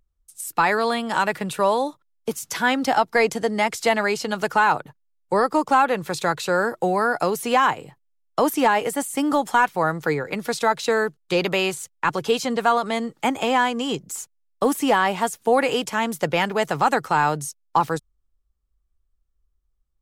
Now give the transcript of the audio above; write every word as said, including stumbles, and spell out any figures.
Spiraling out of control? It's time to upgrade to the next generation of the cloud. Oracle Cloud Infrastructure, or O C I. O C I is a single platform for your infrastructure, database, application development, and A I needs. O C I has four to eight times the bandwidth of other clouds, offers